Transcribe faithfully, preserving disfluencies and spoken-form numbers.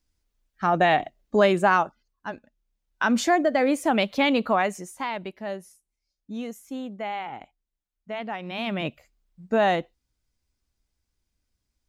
how that plays out. I'm, I'm sure that there is some mechanical, as you said, because you see that, that dynamic, but